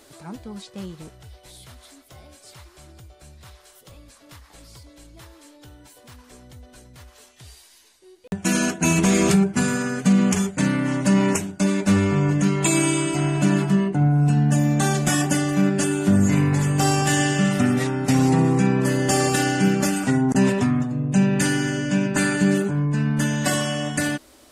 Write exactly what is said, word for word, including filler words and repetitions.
担当している。